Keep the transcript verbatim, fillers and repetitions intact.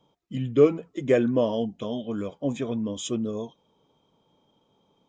Ils donnent également à entendre leur environnement sonore.